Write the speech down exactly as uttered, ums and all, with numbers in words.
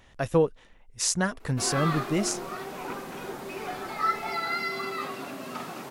I thought, is Snap concerned with this?